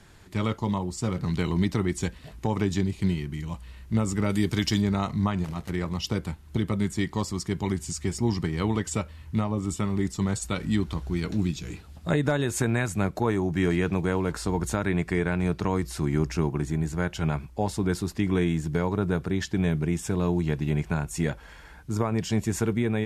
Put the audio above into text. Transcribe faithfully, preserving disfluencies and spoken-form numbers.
Telekoma u severnom delu Mitrovice povređenih nije bilo. Na zgradi je pričinjena manja materijalna šteta. Pripadnici Kosovske policijske službe i Euleksa nalaze se na licu mesta i u toku je uviđaj. A i dalje se ne zna ko je ubio jednog Euleksovog carinika i ranio trojicu juče u blizini Zvečana. Osude su stigle iz Beograda, Prištine, Brisela, Ujedinjenih nacija. Zvaničnici Srbije na